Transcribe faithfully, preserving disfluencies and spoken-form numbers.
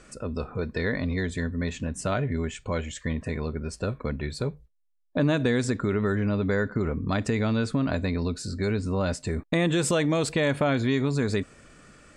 of the hood there, and here's your information inside. If you wish to pause your screen and take a look at this stuff, go ahead and do so. And that there's the CUDA version of the Barracuda. My take on this one, I think it looks as good as the last two. And just like most Cat five's vehicles, there's a